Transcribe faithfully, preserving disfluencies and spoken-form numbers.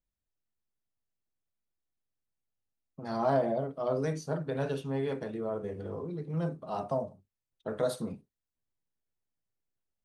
हाँ यार, और लाइक सर बिना चश्मे के पहली बार देख रहे होगे, लेकिन मैं आता हूँ, ट्रस्ट मी।